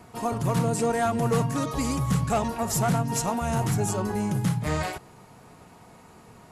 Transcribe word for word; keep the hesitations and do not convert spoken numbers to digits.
كل كل زوريا ملوك بي كم أف سلام سمايات زمبي